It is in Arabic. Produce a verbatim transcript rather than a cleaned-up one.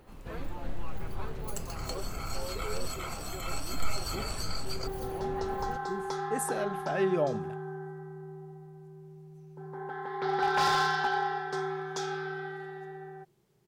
اسأل في أي عملة.